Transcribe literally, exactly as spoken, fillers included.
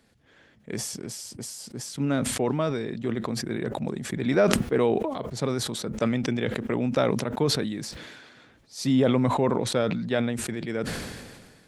Es, es, es, es una forma de, yo le consideraría como de infidelidad, pero a pesar de eso, o sea, también tendría que preguntar otra cosa y es si a lo mejor, o sea, ya en la infidelidad